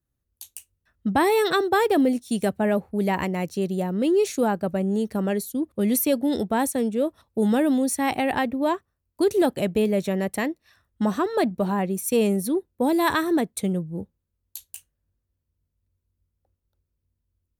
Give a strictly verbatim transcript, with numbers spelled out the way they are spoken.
Bayan an ba da mulki ga farar hula a Najeriya, mun yi shugabanni kamar su Olusegun Obasanjo, Umaru Musa 'Yar'aduwa, Goodluck Ebele Jonathan, Muhammadu Buhari sai yanzu Bola Ahmed Tinubu.